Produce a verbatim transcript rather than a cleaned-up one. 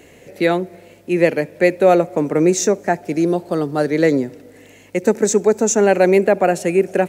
y de respeto a los compromisos que adquirimos con los madrileños. Estos presupuestos son la herramienta para seguir transformando